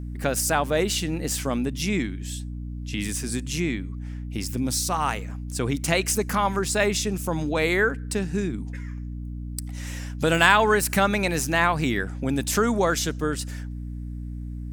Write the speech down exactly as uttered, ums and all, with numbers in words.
because salvation is from the Jews. Jesus is a Jew. He's the Messiah. So he takes the conversation from where to who. But an hour is coming and is now here when the true worshipers